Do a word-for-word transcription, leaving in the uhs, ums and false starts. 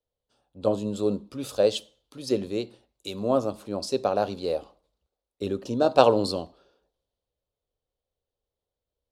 dans une zone plus fraîche, plus élevée et moins influencée par la rivière. Et le climat, parlons-en.